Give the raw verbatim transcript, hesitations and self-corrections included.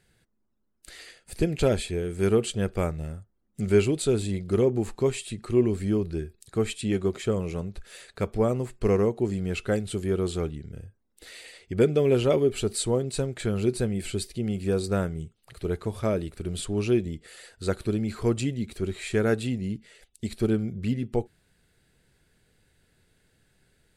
W tym czasie, wyrocznia Pana, wyrzucę z ich grobów kości królów Judy, kości jego książąt, kapłanów, proroków i mieszkańców Jerozolimy. I będą leżały przed słońcem, księżycem i wszystkimi gwiazdami, które kochali, którym służyli, za którymi chodzili, których się radzili i którym bili po